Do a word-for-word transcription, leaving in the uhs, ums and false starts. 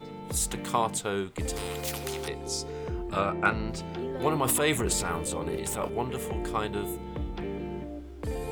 staccato guitar bits. Uh, and one of my favourite sounds on it is that wonderful kind of